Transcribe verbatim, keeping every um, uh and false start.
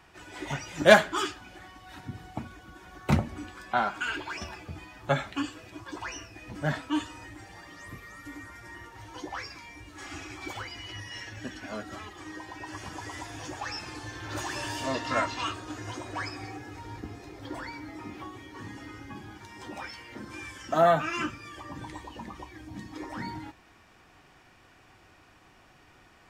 Ya. Ah. Ah. Ah. Oh crap. Ah.